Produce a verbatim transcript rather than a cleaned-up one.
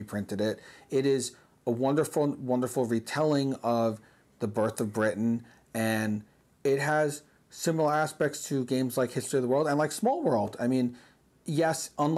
reprinted it. It is a wonderful, wonderful retelling of the birth of Britain, and it has similar aspects to games like History of the World and like Small World. I mean, yes, unlike